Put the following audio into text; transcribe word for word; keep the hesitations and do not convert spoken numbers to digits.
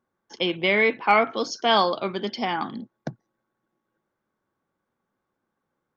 a very powerful spell over the town.